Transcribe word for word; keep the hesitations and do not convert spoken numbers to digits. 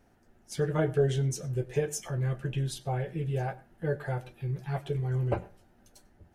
Certified versions of the Pitts are now produced by Aviat Aircraft in Afton, Wyoming.